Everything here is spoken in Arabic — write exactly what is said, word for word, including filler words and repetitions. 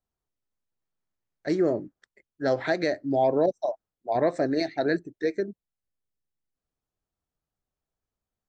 ايوه، لو حاجه معرفه معرفه ان هي حلال تتاكل.